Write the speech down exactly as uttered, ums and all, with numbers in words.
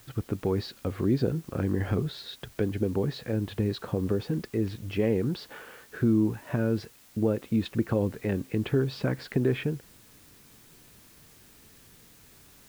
With the Voice of Reason. I'm your host, Benjamin Boyce, and today's conversant is James, who has what used to be called an intersex condition.